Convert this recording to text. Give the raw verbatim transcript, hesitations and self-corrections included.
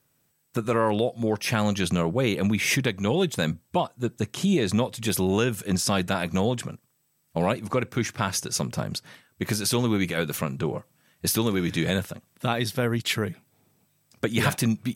that there are a lot more challenges in our way, and we should acknowledge them. But the, the key is not to just live inside that acknowledgement. All right? You've got to push past it sometimes, because it's the only way we get out the front door. It's the only way we do anything. That is very true. But you yeah. have to be,